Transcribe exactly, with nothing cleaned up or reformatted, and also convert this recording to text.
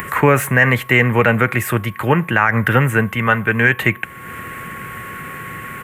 Kurs nenne ich den, wo dann wirklich so die Grundlagen drin sind, die man benötigt,